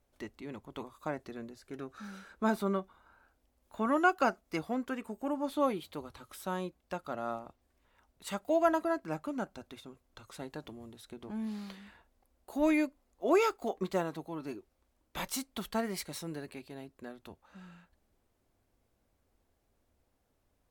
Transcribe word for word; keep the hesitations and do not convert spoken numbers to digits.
ってっていうようなことが書かれてるんですけど、うん、まあそのコロナ禍って本当に心細い人がたくさんいたから社交がなくなって楽になったっていう人もたくさんいたと思うんですけど、うん、こういう親子みたいなところでバチッとふたりでしか住んでなきゃいけないってなると、うん、